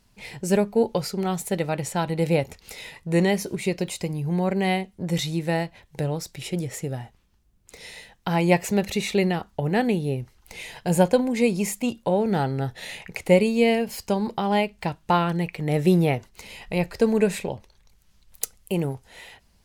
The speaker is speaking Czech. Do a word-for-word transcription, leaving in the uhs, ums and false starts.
z roku osmnáct set devadesát devět. Dnes už je to čtení humorné, dříve bylo spíše děsivé. A jak jsme přišli na onanii? Za to může jistý Onan, který je v tom ale kapánek nevinně. Jak k tomu došlo? Inu,